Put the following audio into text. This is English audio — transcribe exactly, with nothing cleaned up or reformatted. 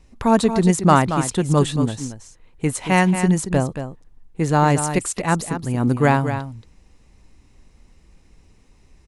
Project in his mind, he stood motionless, his hands in his belt, his eyes fixed absently on the ground.